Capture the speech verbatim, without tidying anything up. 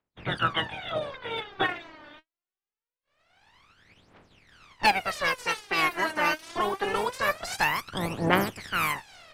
Hebben we zo'n verder dat grote noodzaak bestaat om na te gaan